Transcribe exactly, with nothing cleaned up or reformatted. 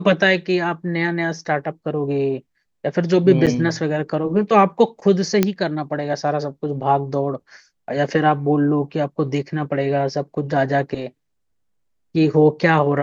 पता है कि आप नया नया स्टार्टअप करोगे या फिर जो भी हम्म। बिजनेस वगैरह करोगे, तो आपको खुद से ही करना पड़ेगा सारा सब कुछ, भाग दौड़। या फिर आप बोल लो कि आपको देखना पड़ेगा सब कुछ जा जा के कि हो क्या हो